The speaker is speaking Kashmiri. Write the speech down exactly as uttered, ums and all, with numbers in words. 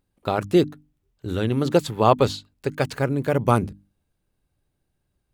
کارتِک! لٲنہ منٛز گژھ واپس تہٕ کتھہٕ کرنہِ کر بنٛد۔